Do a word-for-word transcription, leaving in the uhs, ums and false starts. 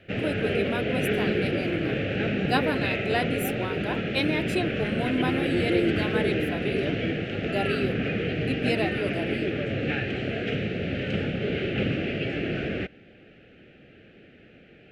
Gwenge mag Western ne en ng'a? Gavana Gladys Wanga en achiel kuom mon manoyier e higa mar eluf ariyo gariyo gi piero ariyo gariyo.